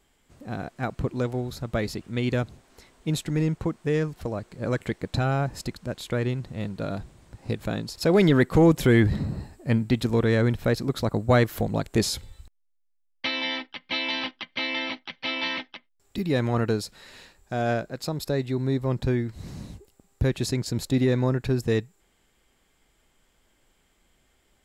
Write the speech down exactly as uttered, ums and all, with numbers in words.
uh, output levels, a basic meter, instrument input there for like electric guitar, stick that straight in, and uh, headphones. So when you record through a digital audio interface, it looks like a waveform like this. Studio monitors. Uh, at some stage you'll move on to purchasing some studio monitors. They're